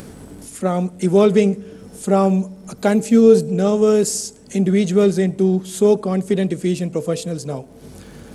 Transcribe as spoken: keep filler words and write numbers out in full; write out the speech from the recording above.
from evolving from confused, nervous individuals into so confident, efficient professionals now.